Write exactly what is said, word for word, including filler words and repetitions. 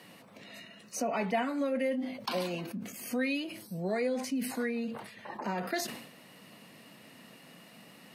So I downloaded a free, royalty-free uh, Christmas